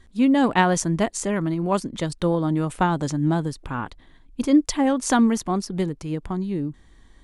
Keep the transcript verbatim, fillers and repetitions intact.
You know, Alison, that ceremony wasn't just all on your father's and mother's part. It entailed some responsibility upon you.